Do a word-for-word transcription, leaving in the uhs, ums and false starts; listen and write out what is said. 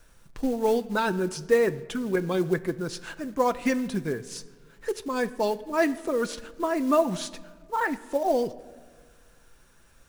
Poor old man that's dead, too, in my wickedness, and brought him to this. It's my fault, mine first, mine most, my fault.